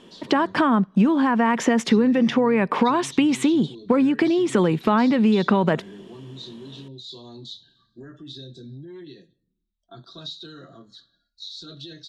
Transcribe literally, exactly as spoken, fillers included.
dot com, you'll have access to inventory across B C, where you can easily find a vehicle that one of his original songs represent a myriad, a cluster of subjects